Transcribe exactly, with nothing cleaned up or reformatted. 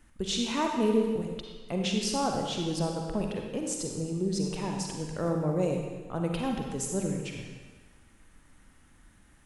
But she had native wit, and she saw that she was on the point of instantly losing caste with Earl Moray on account of this literature.